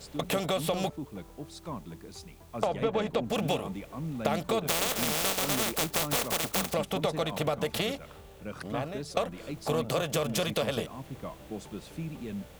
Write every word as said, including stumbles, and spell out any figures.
ଅକ୍ଷଙ୍କ ସମ୍ମୁଖ ଅବ୍ୟବହିତ ପୂର୍ବରୁ ତାଙ୍କ ପ୍ରସ୍ତୁତ କରିଥିବା ଦେଖି ମ୍ୟାନେଜର କ୍ରୋଧରେ ଜର୍ଜରିତ ହେଲେ।